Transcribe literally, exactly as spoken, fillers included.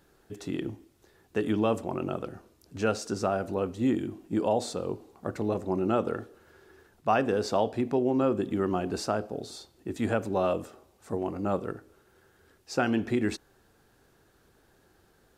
to you, that you love one another. Just as I have loved you, you also are to love one another. By this, all people will know that you are my disciples, if you have love for one another. Simon Peter